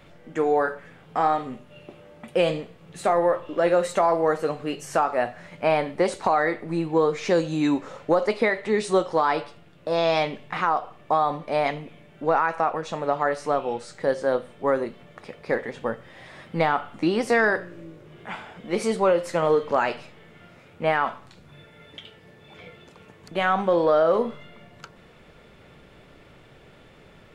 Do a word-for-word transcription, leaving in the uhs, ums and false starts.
door um, in Star Wars, Lego Star Wars: The Complete Saga. And this part, we will show you what the characters look like and how um and what I thought were some of the hardest levels because of where the ca characters were. Now, these are. This is what it's gonna look like. Now, down below.